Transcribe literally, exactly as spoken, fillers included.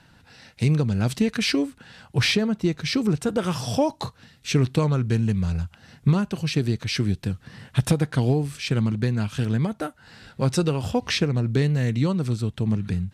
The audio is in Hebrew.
האם גם עליו תהיה קשוב, או שמא תהיה קשוב לצד הרחוק של אותו המלבן למעלה? מה אתה חושב יהיה קשוב יותר? הצד הקרוב של המלבן האחר למטה, או הצד הרחוק של המלבן העליון, אבל זה אותו מלבן?